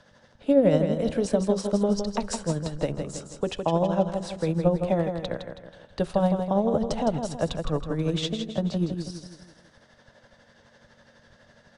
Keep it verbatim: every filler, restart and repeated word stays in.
Herein it resembles the most excellent things, which all have this rainbow character, defying all attempts at appropriation and use.